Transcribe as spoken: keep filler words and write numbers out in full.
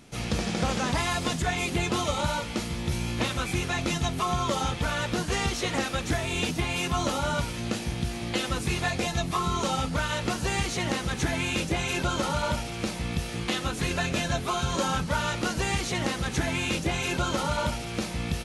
Cause I have my tray table up, and my seat back in the full upright position. Have my tray table up, and my seat back in the full upright position. Have my tray table up, and my seat back in the full upright position. Have my tray table up.